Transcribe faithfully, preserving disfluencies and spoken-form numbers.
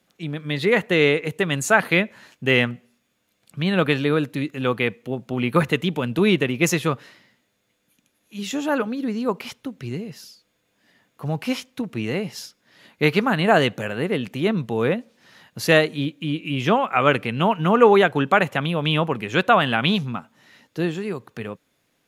y me, me llega este, este mensaje de, miren lo que, lo que publicó este tipo en Twitter y qué sé yo. Y yo ya lo miro y digo, qué estupidez. Como qué estupidez. Qué manera de perder el tiempo, ¿eh? O sea, y, y, y yo, a ver, que no, no lo voy a culpar a este amigo mío porque yo estaba en la misma. Entonces yo digo, pero